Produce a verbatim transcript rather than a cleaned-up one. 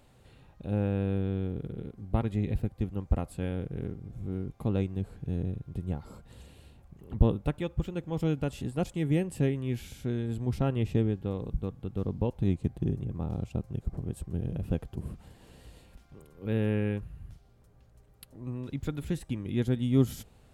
bardziej efektywną pracę w kolejnych dniach. Bo taki odpoczynek może dać znacznie więcej niż zmuszanie siebie do, do, do, do roboty, kiedy nie ma żadnych, powiedzmy, efektów. I przede wszystkim, jeżeli już